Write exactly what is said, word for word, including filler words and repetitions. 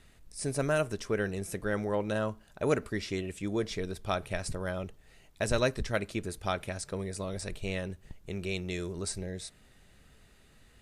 Since I'm out of the Twitter and Instagram world now, I would appreciate it if you would share this podcast around, as I like to try to keep this podcast going as long as I can and gain new listeners.